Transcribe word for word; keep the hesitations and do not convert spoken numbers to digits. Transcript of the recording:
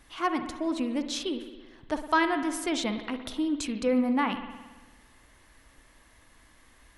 I haven't told you the chief, the final decision I came to during the night.